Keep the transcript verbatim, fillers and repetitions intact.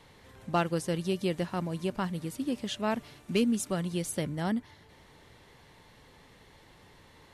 برگزاری گردهمایی پهنه‌ریزی کشور به میزبانی سمنان